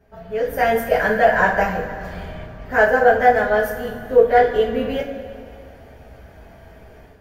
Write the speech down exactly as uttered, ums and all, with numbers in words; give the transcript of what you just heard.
Health science के अंदर आता है। ख्वाजा बंदा नवाज की टोटल एमबीबीएस